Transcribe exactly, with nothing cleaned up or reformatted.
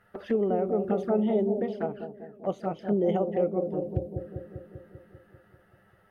rhywle o gwmpas fan hyn bellach, os all hynny helpu o gwbl.